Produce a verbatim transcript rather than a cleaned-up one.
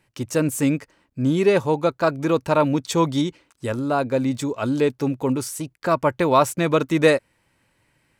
Kitchen sync ನೀರೇ ಹೋಗಕ್ಕಾಗ್ದಿರೋ ಥರ ಮುಚ್ಚ್ಹೋಗಿ ಎಲ್ಲ ಗಲೀಜೂ ಅಲ್ಲೇ ತುಂಬ್ಕೊಂಡು ಸಿಕ್ಕಾಪಟ್ಟೆ ವಾಸ್ನೆ ಬರ್ತಿದೆ.